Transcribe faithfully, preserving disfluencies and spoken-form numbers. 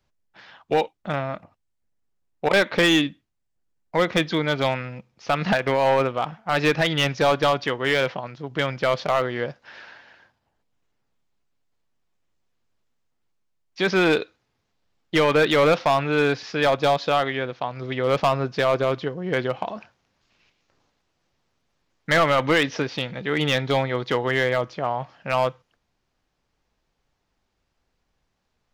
我嗯，我也可以，我也可以住那种三百多欧的吧，而且他一年只要交九个月的房租，不用交十二个月。就是有的有的房子是要交十二个月的房租，有的房子只要交九个月就好了。没有没有，不是一次性的，就一年中有九个月要交，然后